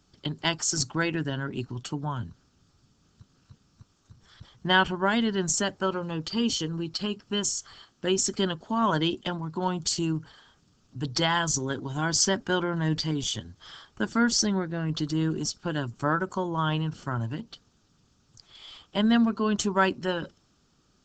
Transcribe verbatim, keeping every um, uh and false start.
and x is greater than or equal to one. Now to write it in set builder notation, we take this basic inequality and we're going to bedazzle it with our set builder notation. The first thing we're going to do is put a vertical line in front of it, and then we're going to write the